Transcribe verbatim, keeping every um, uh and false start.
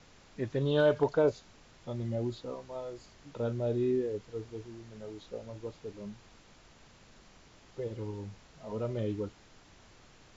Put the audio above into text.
He tenido épocas donde me ha gustado más Real Madrid y otras veces donde me ha gustado más Barcelona, pero ahora me da igual.